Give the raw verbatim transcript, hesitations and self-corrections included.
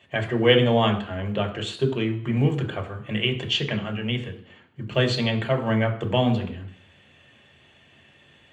After waiting a long time, Doctor Stukely removed the cover and ate the chicken underneath it, replacing and covering up the bones again.